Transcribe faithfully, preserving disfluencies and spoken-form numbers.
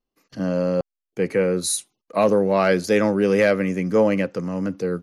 uh, because otherwise they don't really have anything going at the moment. They're